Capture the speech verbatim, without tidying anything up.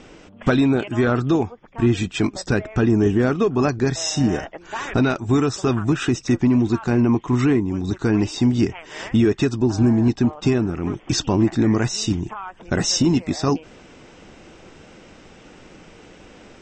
Полина Виардо, прежде чем стать Полиной Виардо, была Гарсия. Она выросла в высшей степени музыкальном окружении, музыкальной семье. Ее отец был знаменитым тенором, исполнителем Россини. Россини писал